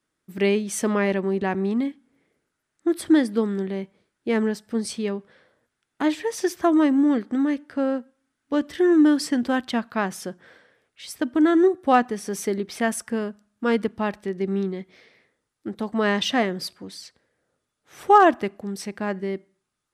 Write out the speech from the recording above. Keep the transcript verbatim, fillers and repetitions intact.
Vrei să mai rămâi la mine?" Mulțumesc, domnule," i-am răspuns eu. Aș vrea să stau mai mult, numai că bătrânul meu se întoarce acasă și stăpâna nu poate să se lipsească mai departe de mine." Întocmai așa i-am spus. Foarte cum se cade,